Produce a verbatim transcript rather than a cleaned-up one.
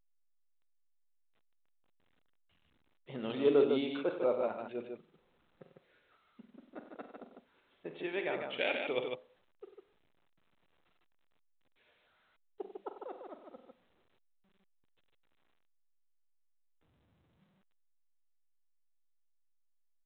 E non glielo dico, è stravaggio. Se c'è vegano, certo.